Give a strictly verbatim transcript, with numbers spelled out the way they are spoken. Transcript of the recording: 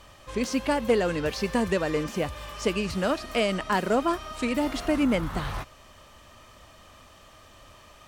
Física de la Universitat de València. Seguix-nos en arroba Fira Experimenta.